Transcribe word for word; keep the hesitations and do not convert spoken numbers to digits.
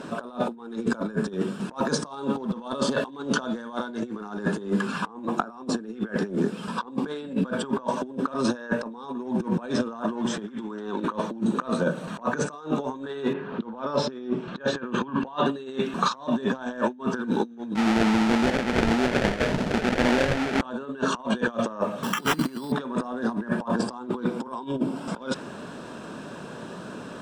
कलाकुमा नहीं कर लेते, पाकिस्तान को दोबारा से अमन का गहवारा नहीं बना लेते, हम आराम से नहीं बैठेंगे। हम पे इन बच्चों का खून कर्ज है, तमाम लोग जो बाईस हजार लोग शहीद हुए हैं उनका खून कर्ज है। पाकिस्तान को हमने दोबारा से, जैसे रसूल पाक ने एक ख्वाब देखा है, उम्मत काजल ने ख्वाब देखा था, उसी की रूह के मुताबिक हमने पाकिस्तान को एक पुरअमन और